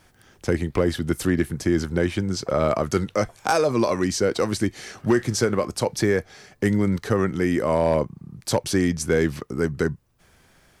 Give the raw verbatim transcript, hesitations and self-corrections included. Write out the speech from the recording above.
taking place with the three different tiers of nations. Uh, I've done a hell of a lot of research. Obviously, we're concerned about the top tier. England currently are top seeds. They've they've, they've